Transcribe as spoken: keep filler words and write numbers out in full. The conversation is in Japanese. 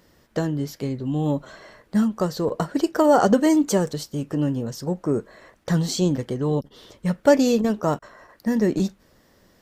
たんですけれども、なんかそう、アフリカはアドベンチャーとして行くのにはすごく楽しいんだけど、やっぱりなんか、なんだろう、